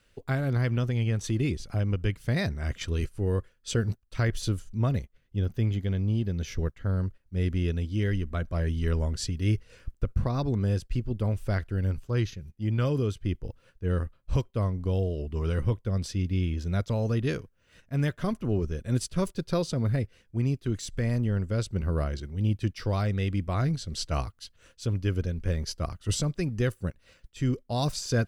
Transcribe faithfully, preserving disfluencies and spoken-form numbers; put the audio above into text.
And I have nothing against C Ds. I'm a big fan, actually, for certain types of money. You know, things you're going to need in the short term. Maybe in a year, you might buy a year-long C D. The problem is people don't factor in inflation. You know those people. They're hooked on gold or they're hooked on C Ds, and that's all they do. And they're comfortable with it. And it's tough to tell someone, hey, we need to expand your investment horizon. We need to try maybe buying some stocks, some dividend-paying stocks, or something different to offset